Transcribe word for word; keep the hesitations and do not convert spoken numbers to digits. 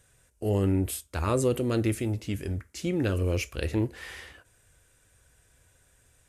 Und da sollte man definitiv im Team darüber sprechen,